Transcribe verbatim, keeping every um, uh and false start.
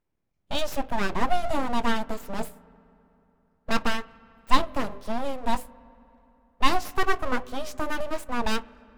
飲食はロビーでお願いいたします。また、全館禁煙です。電子タバコも禁止となりますので、